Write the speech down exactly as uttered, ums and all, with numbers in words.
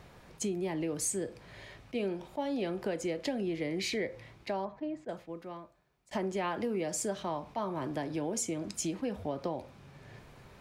纪念六四，并欢迎各界正义人士着黑色服装参加六月四号傍晚的游行集会活动。